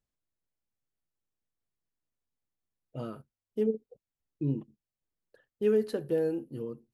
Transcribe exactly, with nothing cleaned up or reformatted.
啊，因为嗯，因为这边有